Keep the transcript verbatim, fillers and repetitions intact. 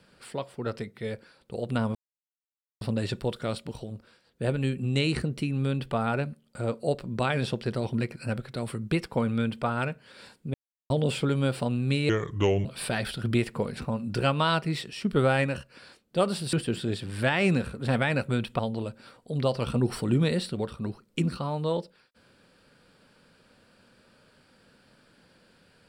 vlak voordat ik uh, de opname van deze podcast begon. We hebben nu negentien muntparen uh, op Binance op dit ogenblik. Dan heb ik het over Bitcoin muntparen. Met een handelsvolume van meer dan vijftig bitcoins. Gewoon dramatisch, super weinig. Dat is dus, dus er, is weinig, er zijn weinig munten te handelen, omdat er genoeg volume is. Er wordt genoeg ingehandeld.